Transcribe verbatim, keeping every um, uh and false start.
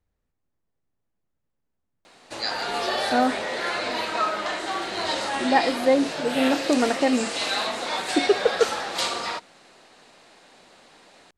اه. لا ازاي، لازم نحفر مناخيرنا.